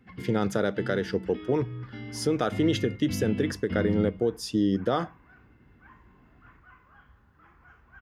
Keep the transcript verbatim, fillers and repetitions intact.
finanțarea pe care și-o propun? Sunt, ar fi niște tips and tricks pe care ni le poți da?